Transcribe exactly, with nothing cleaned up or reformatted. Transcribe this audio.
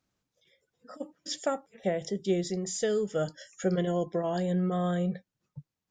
The cup was fabricated using silver from an O'Brien mine.